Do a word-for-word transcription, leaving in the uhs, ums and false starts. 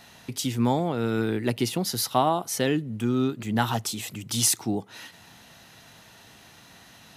Effectivement, euh, la question, ce sera celle de, du narratif, du discours.